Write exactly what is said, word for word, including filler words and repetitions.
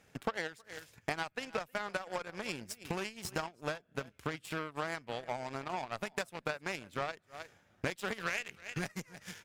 prayers, and I think I found out what it means. Please don't let the preacher ramble on and on. I think that's what that means, right? Make sure he's ready.